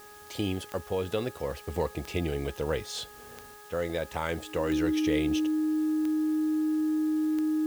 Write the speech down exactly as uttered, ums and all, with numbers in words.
Teams are paused on the course before continuing with the race. During that time, stories are exchanged,